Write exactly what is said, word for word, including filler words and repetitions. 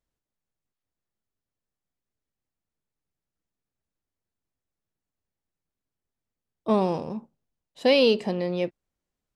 嗯，所以可能也。